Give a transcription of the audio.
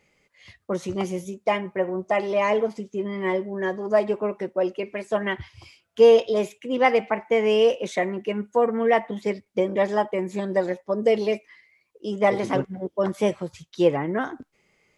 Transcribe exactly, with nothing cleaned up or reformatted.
por si necesitan preguntarle algo, si tienen alguna duda. Yo creo que cualquier persona que le escriba de parte de Shanique en Fórmula, tú tendrás la atención de responderles y darles algún consejo si quieran, ¿no?